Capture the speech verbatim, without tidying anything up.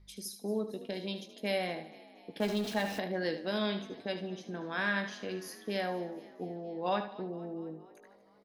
escuta, o que a gente quer, o que a gente acha relevante, o que a gente não acha, isso que é o, o, ó- o